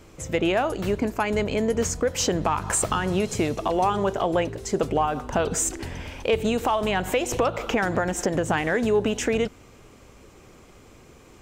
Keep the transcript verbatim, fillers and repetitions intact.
This video, you can find them in the description box on YouTube, along with a link to the blog post. If you follow me on Facebook, Karen Burniston Designer, you will be treated